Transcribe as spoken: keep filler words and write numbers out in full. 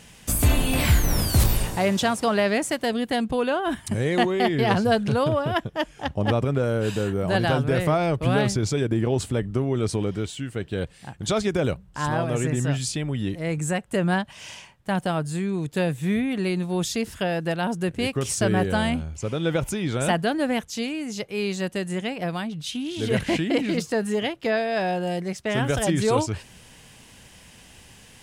Hey, une chance qu'on l'avait, cet abri tempo-là. Eh oui. Il y en a de l'eau, hein? On est en train de, de, de, de on est à le défaire, puis ouais. là, c'est ça, il y a des grosses flaques d'eau là, sur le dessus. Fait que une chance qu'il était là. Sinon, ah, ouais, on aurait des ça. musiciens mouillés. Exactement. T'as entendu ou t'as vu les nouveaux chiffres de l'As de pique Écoute, ce matin? Euh, ça donne le vertige, hein? Ça donne le vertige et je te dirais... Euh, ouais, je, le vertige? je te dirais que euh, l'expérience radio... Ça,